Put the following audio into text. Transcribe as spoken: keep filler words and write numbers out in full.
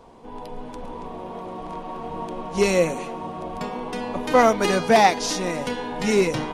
Yeah, affirmative action, yeah.